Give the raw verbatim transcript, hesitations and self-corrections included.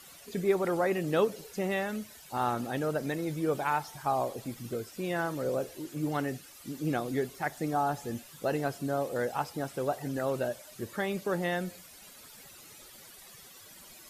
to be able to write a note to him. Um, I know that many of you have asked how if you could go see him, or let, you wanted, you know, you're texting us and letting us know, or asking us to let him know that you're praying for him.